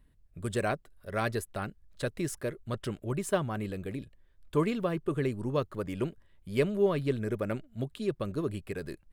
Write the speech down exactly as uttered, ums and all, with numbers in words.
குஜராத், ராஜஸ்தான், சத்தீஸ்கர் மற்றும் ஒடிசா மாநிலங்களில் தொழில் வாய்ப்புகளை உருவாக்குவதிலும் எம்ஒஐஎல் நிறுவனம் முக்கிய பங்கு வகிக்கிறது.